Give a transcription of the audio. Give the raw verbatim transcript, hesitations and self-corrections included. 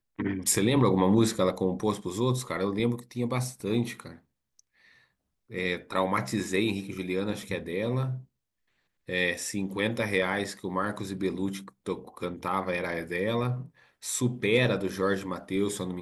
Você lembra alguma música que ela compôs pros outros, cara? Eu lembro que tinha bastante, cara. É, Traumatizei Henrique e Juliana, acho que é dela. É, cinquenta reais que o Marcos e Belucci to- cantava era dela. Supera do Jorge Mateus, se eu não me